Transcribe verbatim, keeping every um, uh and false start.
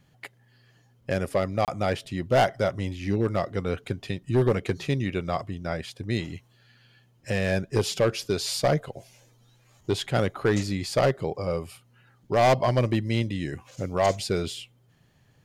And if I'm not nice to you back, that means you're not going to continue. You're going to continue to not be nice to me. And it starts this cycle, this kind of crazy cycle of, Rob, I'm going to be mean to you. And Rob says,